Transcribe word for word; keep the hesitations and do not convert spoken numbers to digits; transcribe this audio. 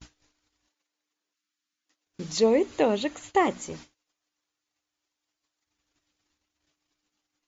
Джой тоже кстати.